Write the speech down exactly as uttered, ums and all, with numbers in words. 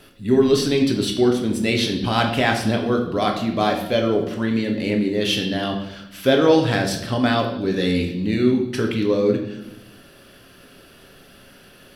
You're listening to the Sportsman's Nation Podcast Network, brought to you by Federal Premium Ammunition. Now, Federal has come out with a new turkey load